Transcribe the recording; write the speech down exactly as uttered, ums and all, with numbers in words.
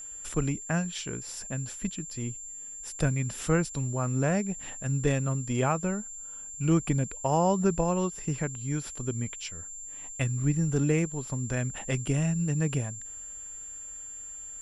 fully anxious and fidgety, standing first on one leg and then on the other, looking at all the bottles he had used for the mixture, and reading the labels on them again and again.